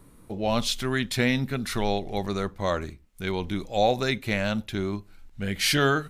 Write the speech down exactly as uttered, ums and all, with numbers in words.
wants to retain control over their party. They will do all they can to make sure